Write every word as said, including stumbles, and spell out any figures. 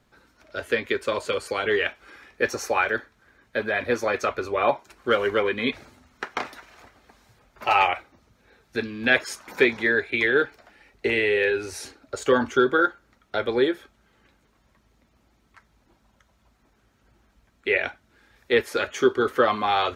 I think it's also a slider. Yeah, it's a slider. And then his lights up as well. Really, really neat. Uh, the next figure here is a Stormtrooper, I believe. Yeah, it's a trooper from uh,